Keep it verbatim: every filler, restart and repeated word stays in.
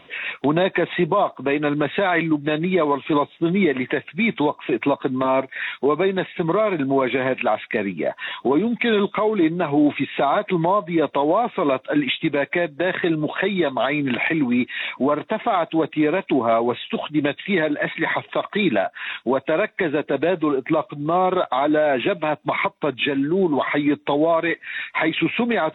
هناك سباق بين المساعي اللبنانية والفلسطينية لتثبيت وقف إطلاق النار وبين استمرار المواجهات العسكرية، ويمكن القول إنه في الساعات الماضية تواصلت الاشتباكات داخل مخيم عين الحلوي وارتفعت وتيرتها واستخدمت فيها الأسلحة الثقيلة، وتركز تبادل إطلاق النار على جبهة محطة جلول وحي الطوارئ، حيث سمعت